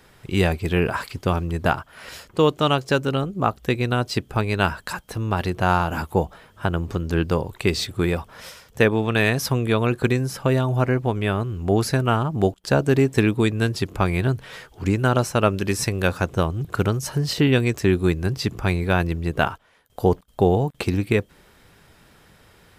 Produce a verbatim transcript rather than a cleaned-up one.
이야기를 하기도 합니다. 또 어떤 학자들은 막대기나 지팡이나 같은 말이다라고 하는 분들도 계시고요. 대부분의 성경을 그린 서양화를 보면 모세나 목자들이 들고 있는 지팡이는 우리나라 사람들이 생각하던 그런 산신령이 들고 있는 지팡이가 아닙니다. 곧고 길게